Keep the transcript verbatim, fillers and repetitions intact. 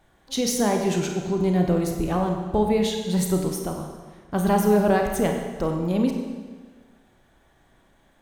Čiže sa ideš už ukludnená do izby a len povieš, že si to dostala. A zrazu jeho reakcia, to nemyslí.